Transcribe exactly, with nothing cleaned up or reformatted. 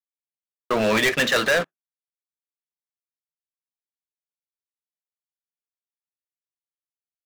तो मूवी देखने चलते हैं।